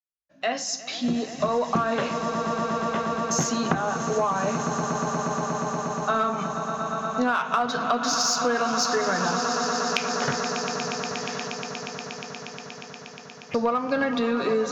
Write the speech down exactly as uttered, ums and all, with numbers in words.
S P O I C Y. Um, yeah, I'll just, I'll just put it on the screen right now. So what I'm gonna do is